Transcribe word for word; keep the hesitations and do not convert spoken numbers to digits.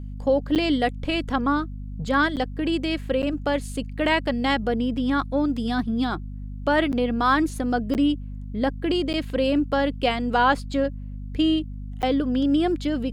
खोखले लट्ठे थमां जां लकड़ी दे फ्रेम पर सिक्कड़ै कन्नै बनी दियां होंदियां हियां, पर निर्माण समग्गरी लकड़ी दे फ्रेम पर कैनवास च, फ्ही एल्यूमीनियम च विकसत होई।